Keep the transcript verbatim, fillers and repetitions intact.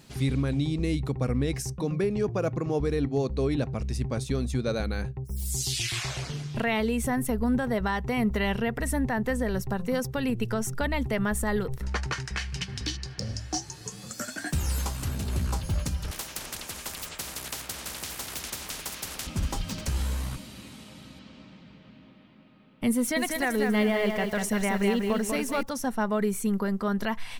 Firman I N E y Coparmex convenio para promover el voto y la participación ciudadana. Realizan segundo debate entre representantes de los partidos políticos con el tema salud. En sesión extraordinaria del catorce de abril, por seis votos a favor y cinco en contra,